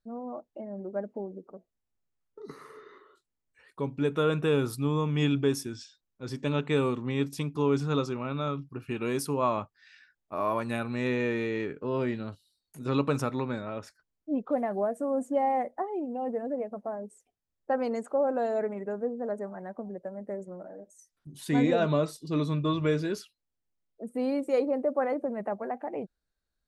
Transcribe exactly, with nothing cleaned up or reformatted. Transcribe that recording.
No en un lugar público. Completamente desnudo mil veces. Así tenga que dormir cinco veces a la semana, prefiero eso a, a bañarme. Uy, no. Solo pensarlo me da asco. Y con agua sucia, ay, no, yo no sería capaz. También escojo lo de dormir dos veces a la semana completamente desnudas. Más Sí, bien, además, solo son dos veces. sí, si hay gente por ahí, pues me tapo la cara y